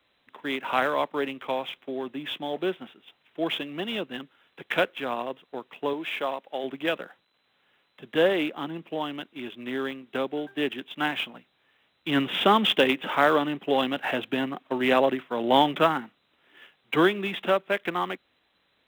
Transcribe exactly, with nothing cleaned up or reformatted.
create higher operating costs for these small businesses, forcing many of them to cut jobs or close shop altogether. Today, unemployment is nearing double digits nationally. In some states, higher unemployment has been a reality for a long time. During these tough economic